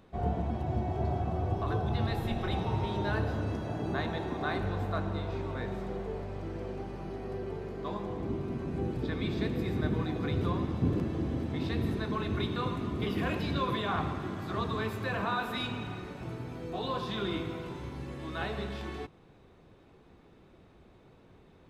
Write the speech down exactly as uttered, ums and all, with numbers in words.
Ale budeme si pripomínať najmä tú najpodstatnejšiu vec. To, že my všetci sme boli pri tom, my všetci sme boli pri tom, keď hrdinovia z rodu Esterházy položili tú najväčšiu